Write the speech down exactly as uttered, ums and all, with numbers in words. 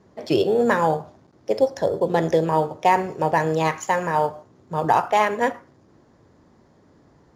chuyển màu cái thuốc thử của mình từ màu cam, màu vàng nhạt sang màu màu đỏ cam ha.